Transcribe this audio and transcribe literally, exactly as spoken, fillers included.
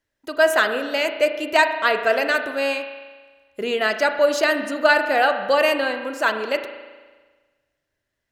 तुका सांगिल्लें तें कित्याक आयकलें ना तुवें? रिणाच्या पयश्यान जुगार खेळप बरें न्हय म्हूण सांगिल्लें तुक